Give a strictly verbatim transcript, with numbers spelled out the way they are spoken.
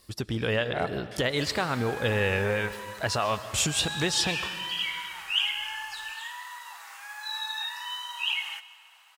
Stabil, og jeg, ja. jeg elsker ham jo, øh, altså, og synes, hvis han